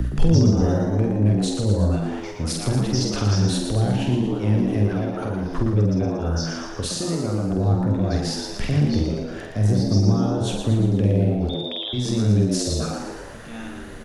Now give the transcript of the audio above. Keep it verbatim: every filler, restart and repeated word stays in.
Polenberg lived next door and spent his time splashing in and out of improving water or sitting on a block of ice, panting as if the mild spring day was freezing midsummer.